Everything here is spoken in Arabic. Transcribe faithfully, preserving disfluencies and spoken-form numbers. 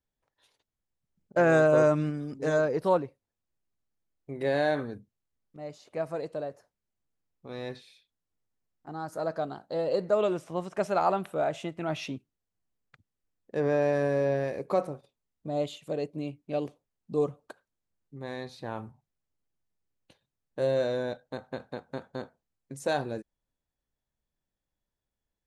لا طب. أم... آه، ايطالي. جامد. ماشي كده فرق ثلاثة. ماشي. انا هسألك انا آه، ايه الدولة اللي استضافت كأس العالم في ألفين واتنين وعشرين؟ آه، قطر. ماشي فرق اتنين، يلا دورك. ماشي يا عم. آه، آه، آه، آه، آه. آه. سهلة دي.